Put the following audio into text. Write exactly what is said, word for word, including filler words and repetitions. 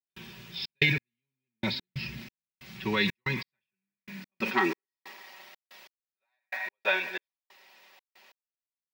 State of the Union message to a joint session of the Congress.